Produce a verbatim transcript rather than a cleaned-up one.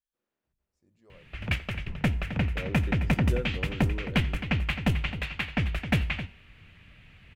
C'est dur. Ouais.